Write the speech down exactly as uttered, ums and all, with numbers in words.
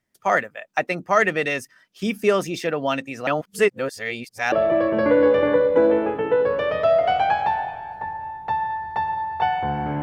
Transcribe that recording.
part of it. I think part of it is he feels he should have won at these. Like, no, sir, you sad.